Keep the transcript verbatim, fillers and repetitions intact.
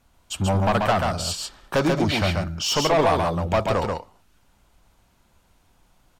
molt marcades que dibuixen sobre l'ala un patró.